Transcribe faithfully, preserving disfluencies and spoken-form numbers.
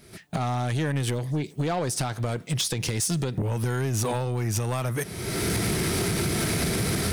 uh, here in Israel. We, we always talk about interesting cases, but... Well, there is always a lot of...